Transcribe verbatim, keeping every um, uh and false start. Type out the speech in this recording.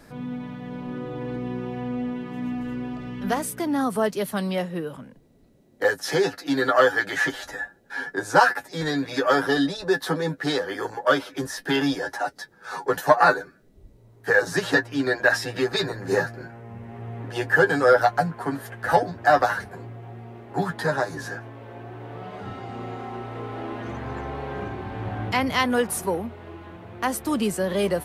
Was genau wollt ihr von mir hören? Erzählt ihnen eure Geschichte. Sagt ihnen, wie eure Liebe zum Imperium euch inspiriert hat. Und vor allem, versichert ihnen, dass sie gewinnen werden. Wir können eure Ankunft kaum erwarten. Gute Reise. N R null zwei, hast du diese Rede